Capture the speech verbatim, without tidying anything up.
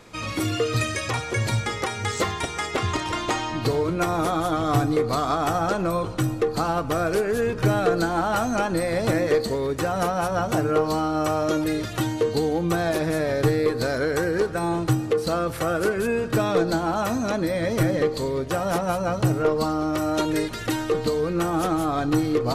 दोनानी भानोक हाबर कनाने को जारवाने वो मेरे दर्दा सफर कनाने को जारवाने दोनानी